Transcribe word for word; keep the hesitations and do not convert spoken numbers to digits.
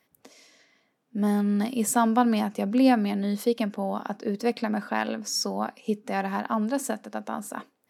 Men i samband med att jag blev mer nyfiken på att utveckla mig själv så hittade jag det här andra sättet att dansa.